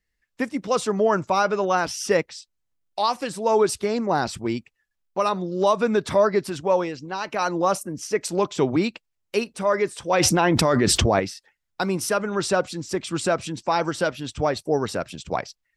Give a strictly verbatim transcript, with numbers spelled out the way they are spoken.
fifty plus or more in five of the last six. Off his lowest game last week, but I'm loving the targets as well. He has not gotten less than six looks a week. Eight targets twice, nine targets twice. I mean, seven receptions, six receptions, five receptions twice, four receptions twice.